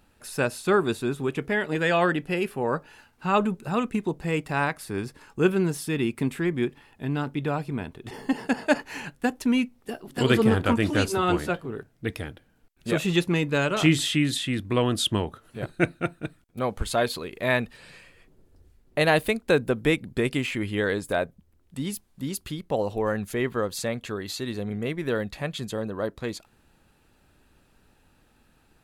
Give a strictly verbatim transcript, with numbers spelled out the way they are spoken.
access services, which apparently they already pay for. How do how do people pay taxes, live in the city, contribute, and not be documented? That to me, that, that well, was they a can't. complete I think that's non the point. sequitur. They can't. So yeah. she just made that up. She's she's she's blowing smoke. Yeah. No, precisely. And and I think that the big big issue here is that these these people who are in favor of sanctuary cities, I mean, maybe their intentions are in the right place.